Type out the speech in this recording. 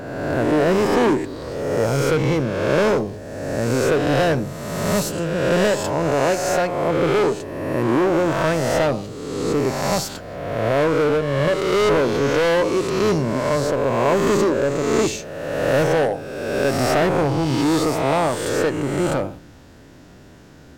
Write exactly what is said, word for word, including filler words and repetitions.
And he said, he answered him, no. And he said to them, cast the net on the right side of the boat, and you will find some. So they cast, while they were not able to draw it in because of the multitude of the fish. Therefore, the disciple whom Jesus loved said to Peter,